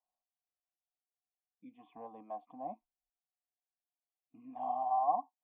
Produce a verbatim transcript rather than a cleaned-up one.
You just really messed me? No.